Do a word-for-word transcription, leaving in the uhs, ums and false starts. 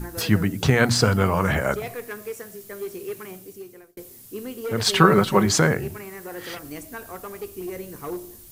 to you, but you can't send it on ahead. That's true. That's what he's saying.